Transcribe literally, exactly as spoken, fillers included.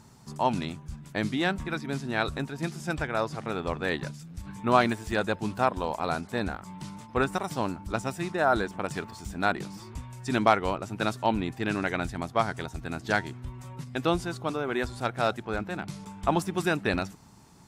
Omni envían y reciben señal en trescientos sesenta grados alrededor de ellas. No hay necesidad de apuntarlo a la antena. Por esta razón, las hace ideales para ciertos escenarios. Sin embargo, las antenas Omni tienen una ganancia más baja que las antenas Yagi. Entonces, ¿cuándo deberías usar cada tipo de antena? Ambos tipos de antenas